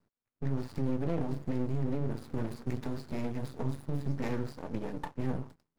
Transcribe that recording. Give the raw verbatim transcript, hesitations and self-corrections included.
Los libreros vendían libros manuscritos que ellos o sus empleados habían copiado.